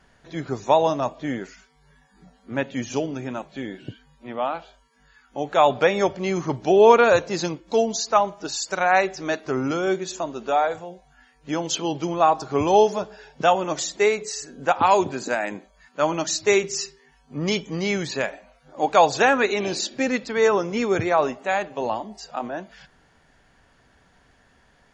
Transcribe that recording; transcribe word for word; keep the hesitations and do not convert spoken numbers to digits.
Met uw gevallen natuur. Met uw zondige natuur. Niet waar? Ook al ben je opnieuw geboren, het is een constante strijd met de leugens van de duivel. Die ons wil doen laten geloven dat we nog steeds de oude zijn. Dat we nog steeds niet nieuw zijn. Ook al zijn we in een spirituele nieuwe realiteit beland. Amen.